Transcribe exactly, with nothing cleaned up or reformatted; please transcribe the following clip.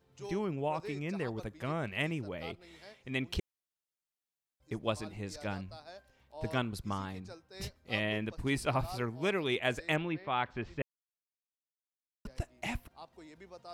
doing walking in there with a gun anyway? And then it wasn't his gun. The gun was mine. And the police officer literally, as Emily Fox is saying, what the F?